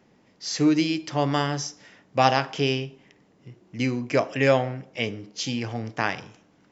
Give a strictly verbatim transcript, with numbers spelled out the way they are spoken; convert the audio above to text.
Sudhir Thomas Vadaketh Liew Geok Leong and Chee Hong Tat